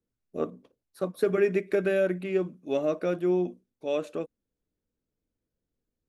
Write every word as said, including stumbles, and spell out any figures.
और सबसे बड़ी दिक्कत है यार कि अब वहाँ का जो कॉस्ट ऑफ